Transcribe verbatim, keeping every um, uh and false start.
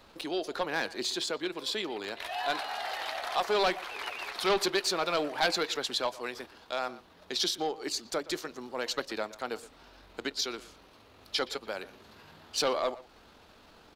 Thank you all for coming out. It's just so beautiful to see you all here. And I feel like thrilled to bits, and I don't know how to express myself or anything. Um, it's just more, it's like different from what I expected. I'm kind of a bit sort of choked up about it. So I,